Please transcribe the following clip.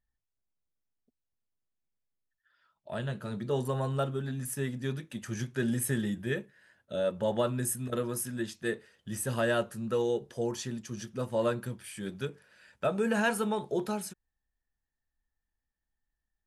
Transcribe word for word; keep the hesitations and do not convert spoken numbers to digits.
Aynen kanka, bir de o zamanlar böyle liseye gidiyorduk ki çocuk da liseliydi. Ee, babaannesinin arabasıyla işte lise hayatında o Porsche'li çocukla falan kapışıyordu. Ben böyle her zaman o tarz